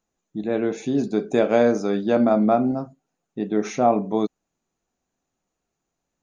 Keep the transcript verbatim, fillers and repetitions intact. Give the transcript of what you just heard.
Il est le fils de Thérèse Yamaman et de Charles Bauza.